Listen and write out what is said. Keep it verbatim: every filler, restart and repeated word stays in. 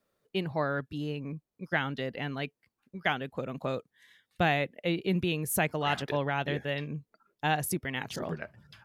in horror being grounded and like grounded, quote unquote, but in being psychological grounded, rather yeah. than uh, supernatural. Supernat-